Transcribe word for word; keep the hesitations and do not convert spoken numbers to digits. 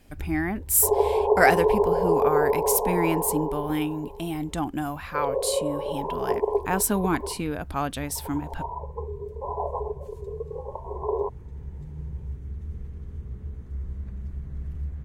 parents or other people who are experiencing bullying and don't know how to handle it. I also want to apologize for my puppy.